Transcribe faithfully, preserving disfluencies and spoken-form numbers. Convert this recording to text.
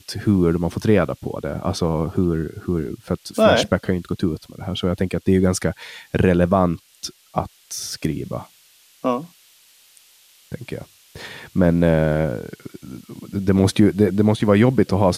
hur de har fått reda på det. Alltså hur, hur för att Nej. Flashback har ju inte gått ut med det här. Så jag tänker att det är ganska relevant att skriva. Ja. Tänker jag. Men eh, det, måste ju, det, det måste ju vara jobbigt att ha